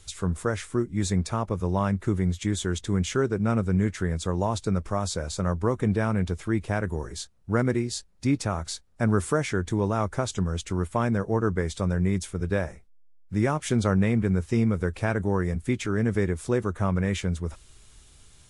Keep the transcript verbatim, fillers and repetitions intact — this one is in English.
from fresh fruit using top-of-the-line Kuvings juicers to ensure that none of the nutrients are lost in the process and are broken down into three categories: remedies, detox, and refresher, to allow customers to refine their order based on their needs for the day. The options are named in the theme of their category and feature innovative flavor combinations with